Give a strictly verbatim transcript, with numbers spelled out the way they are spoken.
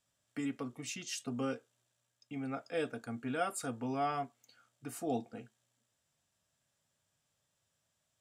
переподключить, чтобы именно эта компиляция была дефолтной.